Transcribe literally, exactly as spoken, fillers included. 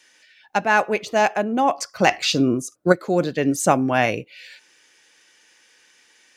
about which there are not collections recorded in some way.